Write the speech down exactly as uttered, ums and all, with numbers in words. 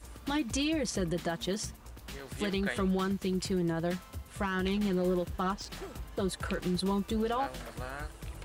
My dear, said the Duchess, flitting from one thing to another, frowning and a little fussed. Those curtains won't do at all.